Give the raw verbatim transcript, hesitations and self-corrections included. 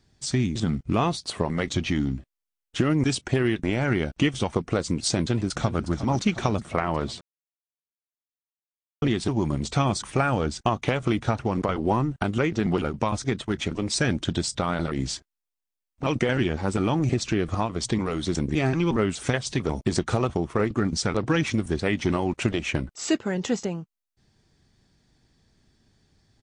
Season lasts from May to June. During this period the area gives off a pleasant scent and is covered with multicolored flowers. As a woman's task, flowers are carefully cut one by one and laid in willow baskets which are then sent to distilleries. Bulgaria has a long history of harvesting roses, and the annual Rose Festival is a colorful, fragrant celebration of this age-and-old tradition. Super interesting.